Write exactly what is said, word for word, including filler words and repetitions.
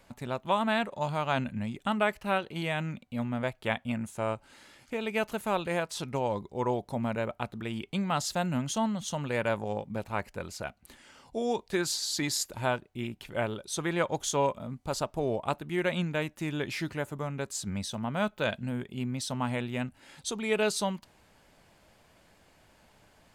till att vara med och höra en ny andakt här igen om en vecka inför Heliga trefaldighetsdag, och då kommer det att bli Ingmar Svenungsson som leder vår betraktelse. Och till sist här ikväll så vill jag också passa på att bjuda in dig till Kyrkliga förbundets midsommarmöte nu i midsommarhelgen. Så blir det som